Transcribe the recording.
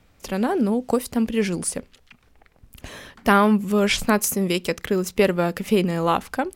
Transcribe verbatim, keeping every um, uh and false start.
страна, но кофе там прижился. Там в шестнадцатом веке открылась первая кофейная лавка,